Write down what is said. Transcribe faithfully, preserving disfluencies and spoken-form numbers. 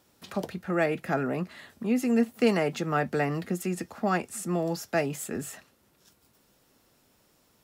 Poppy Parade colouring. I'm using the thin edge of my blend because these are quite small spaces.